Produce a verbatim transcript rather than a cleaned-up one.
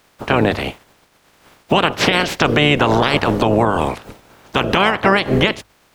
opportunity. What a chance to be the light of the world. The darker it gets,